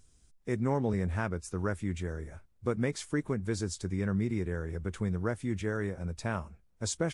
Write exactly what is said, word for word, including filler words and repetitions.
It normally inhabits the refuge area, but makes frequent visits to the intermediate area between the refuge area and the town, especially